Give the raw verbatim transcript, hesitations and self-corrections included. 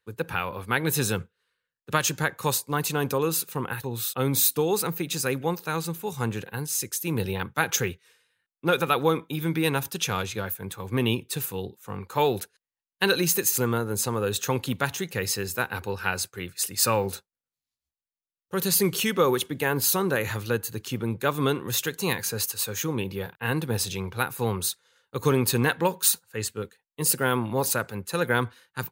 with the power of magnetism. The battery pack costs ninety-nine dollars from Apple's own stores and features a one thousand four hundred sixty milliamp battery. Note that that won't even be enough to charge the iPhone twelve mini to full from cold. And at least it's slimmer than some of those chonky battery cases that Apple has previously sold. Protests in Cuba, which began Sunday, have led to the Cuban government restricting access to social media and messaging platforms. According to NetBlocks, Facebook, Instagram, WhatsApp, and Telegram have